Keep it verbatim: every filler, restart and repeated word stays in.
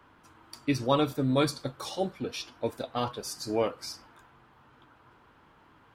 is one of the most accomplished of the artist's works.